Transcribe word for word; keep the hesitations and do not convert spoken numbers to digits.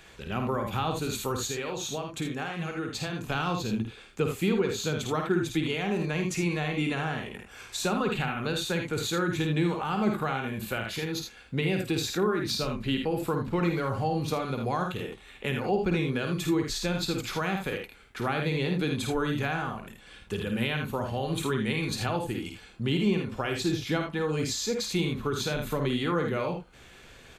The number of houses for sale slumped to nine hundred ten thousand, the fewest since records began in nineteen ninety-nine. Some economists think the surge in new Omicron infections may have discouraged some people from putting their homes on the market and opening them to extensive traffic, driving inventory down. The demand for homes remains healthy. Median prices jumped nearly sixteen percent from a year ago.